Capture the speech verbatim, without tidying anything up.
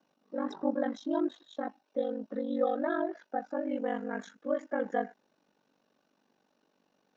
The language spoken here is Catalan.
Les poblacions septentrionals passen l'hivern al sud-oest dels Estats Units.